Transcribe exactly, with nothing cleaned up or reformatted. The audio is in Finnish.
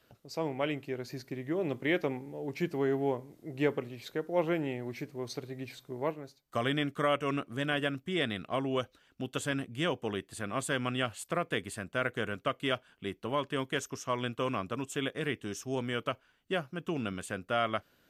самый маленький российский регион, но при этом, учитывая его geopolitiikkaa положение, учитывая стратегическую важность. Kaliningrad on Venäjän pienin alue, mutta sen geopoliittisen aseman ja strategisen tärkeyden takia liittovaltion keskushallinto on antanut sille erityishuomiota ja me tunnemme sen täällä.